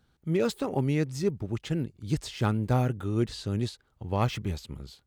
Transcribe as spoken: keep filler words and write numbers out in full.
مےٚ ٲس نہٕ وۄمید ز بہٕ وٕچھن یژھ شاندار گٲڑۍ سٲنس واش بے ہس منٛز۔